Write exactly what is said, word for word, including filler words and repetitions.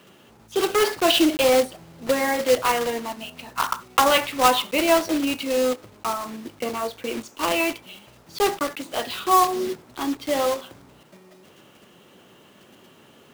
So the first question is, where did I learn my makeup? I, I like to watch videos on YouTube, um, and I was pretty inspired, so I practiced at home until